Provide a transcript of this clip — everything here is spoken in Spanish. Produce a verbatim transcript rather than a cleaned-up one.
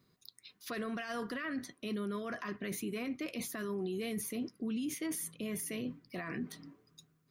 Fue nombrado Grant en honor al presidente estadounidense Ulysses S. Grant.